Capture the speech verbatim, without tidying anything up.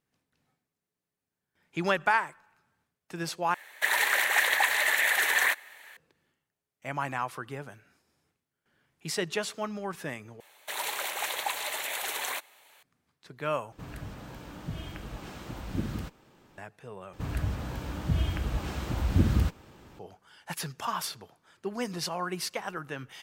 He went back to this wife. Am I now forgiven? He said, just one more thing. To go. That pillow. That's impossible. The wind has already scattered them.